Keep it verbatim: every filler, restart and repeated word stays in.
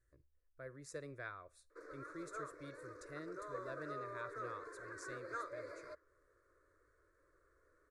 by resetting valves, increased her speed from ten to eleven and a half knots on the same expenditure.